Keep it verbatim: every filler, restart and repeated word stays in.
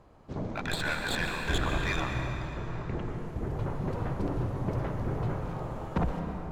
A pesar de ser un desconocido.